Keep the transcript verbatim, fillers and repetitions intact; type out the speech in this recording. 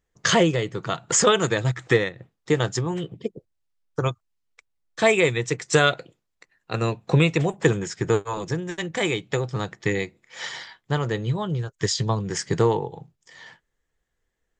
海外とか、そういうのではなくて、っていうのは自分、結構その、海外めちゃくちゃ、あの、コミュニティ持ってるんですけど、全然海外行ったことなくて、なので日本になってしまうんですけど、